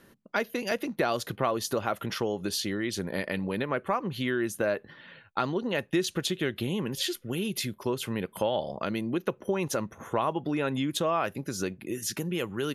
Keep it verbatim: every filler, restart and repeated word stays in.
I think I think Dallas could probably still have control of this series and and win it. My problem here is that I'm looking at this particular game, and it's just way too close for me to call. I mean, with the points, I'm probably on Utah. I think this is a it's going to be a really